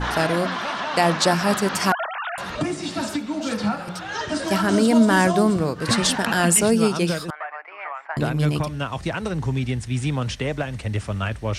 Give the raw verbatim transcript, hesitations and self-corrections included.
رو در جهت که همه مردم رو به چشم اعضای یک خانواده انسانی می‌بینه. Auch die anderen Comedians wie Simon Stäblein kennt ihr von Nightwash.